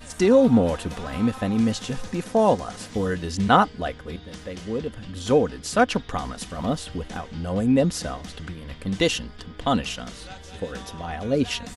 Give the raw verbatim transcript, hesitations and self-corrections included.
Still more to blame if any mischief befall us, for it is not likely that they would have extorted such a promise from us without knowing themselves to be in a condition to punish us for its violation.